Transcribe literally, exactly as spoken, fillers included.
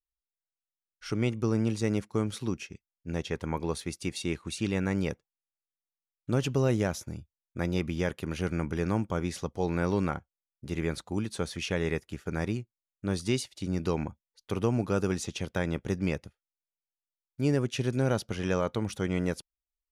Шуметь было нельзя ни в коем случае, иначе это могло свести все их усилия на нет. Ночь была ясной. На небе ярким жирным блином повисла полная луна. Деревенскую улицу освещали редкие фонари, но здесь, в тени дома, с трудом угадывались очертания предметов. Нина в очередной раз пожалела о том, что у нее нет